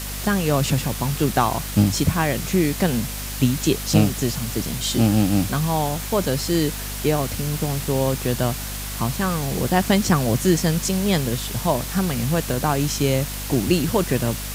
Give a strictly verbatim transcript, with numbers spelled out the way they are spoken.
这样也有小小帮助到其他人去更理解心理咨商这件事。嗯嗯嗯。然后或者是也有听众说，觉得好像我在分享我自身经验的时候，他们也会得到一些鼓励，或觉得